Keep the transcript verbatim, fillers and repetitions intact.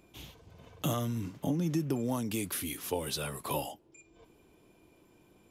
Um, only did the one gig for you, far as I recall.